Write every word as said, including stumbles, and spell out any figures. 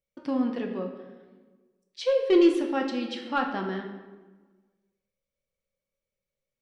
Tată o întrebă: "Ce ai venit să faci aici, fata mea?"